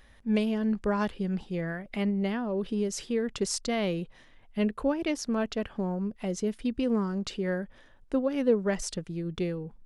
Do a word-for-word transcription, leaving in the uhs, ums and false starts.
Man brought him here, and now he is here to stay, and quite as much at home as if he belonged here, the way the rest of you do.